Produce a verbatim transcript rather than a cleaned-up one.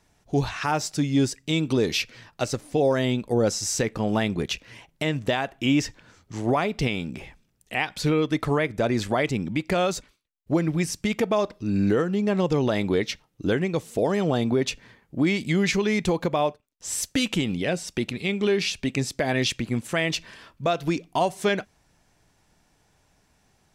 who has to use English as a foreign or as a second language. And that is writing. Absolutely correct. That is writing. Because when we speak about learning another language, learning a foreign language, we usually talk about speaking. Yes, speaking English, speaking Spanish, speaking French, but we often